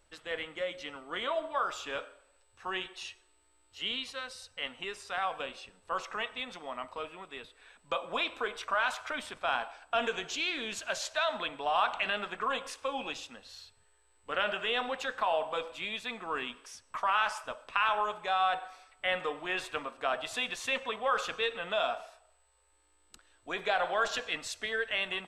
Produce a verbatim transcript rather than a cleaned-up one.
that engage in real worship preach Jesus and his salvation. First Corinthians one, I'm closing with this. But we preach Christ crucified, unto the Jews a stumbling block, and unto the Greeks foolishness. But unto them which are called, both Jews and Greeks, Christ the power of God and the wisdom of God. You see, to simply worship isn't enough. We've got to worship in spirit and in